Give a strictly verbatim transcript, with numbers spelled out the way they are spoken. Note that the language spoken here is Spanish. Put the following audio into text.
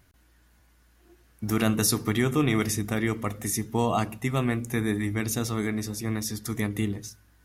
Durante su periodo universitario participó activamente de diversas organizaciones estudiantiles.